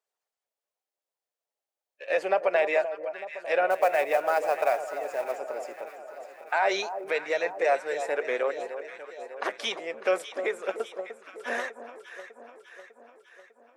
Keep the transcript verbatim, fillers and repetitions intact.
Es una panadería, era una panadería más atrás, sí, o sea, más atrásito. Ahí vendían el pedazo de Cerberoni a quinientos pesos.